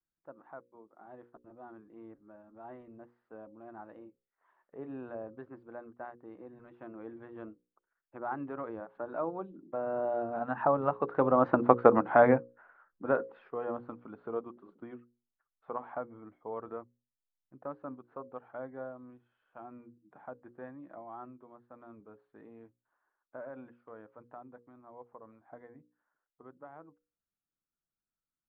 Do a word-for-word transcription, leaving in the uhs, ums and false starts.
طب حابه يبقى عارف انا بعمل ايه، ب- بعين ناس بناء على ايه، ايه البيزنس بلان بتاعتي، ايه الميشن وايه الفيجن. يبقى عندي رؤية. فالأول ب... أنا أحاول آخد خبرة مثلا في أكتر من حاجة. بدأت شوية مثلا في الاستيراد والتصدير. بصراحة حابب الحوار ده. أنت مثلا بتصدر حاجة مش عند حد تاني أو عنده مثلا، بس إيه، أقل شوية، فأنت عندك منها وفرة من الحاجة دي، فبتبيعها له.